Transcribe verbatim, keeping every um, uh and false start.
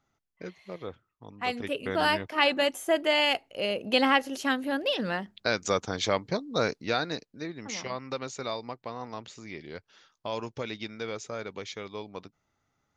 E doğru. Onda Hani pek bir teknik önemi olarak yok. kaybetse de e, gene her türlü şampiyon değil mi? Evet zaten şampiyon da yani ne bileyim şu Tamam. anda mesela almak bana anlamsız geliyor. Avrupa Ligi'nde vesaire başarılı olmadık.